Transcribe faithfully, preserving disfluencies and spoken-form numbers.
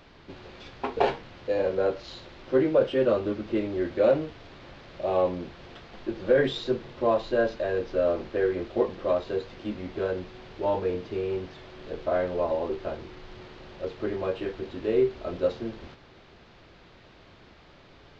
And that's pretty much it on lubricating your gun. Um, it's a very simple process, and it's a very important process to keep your gun well maintained and firing well all the time. That's pretty much it for today. I'm Dustin.